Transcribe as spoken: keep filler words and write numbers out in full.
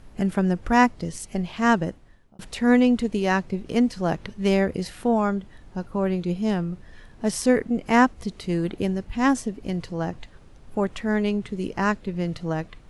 and from the practice and habit of turning to the active intellect there is formed, according to him, a certain aptitude in the passive intellect for turning to the active intellect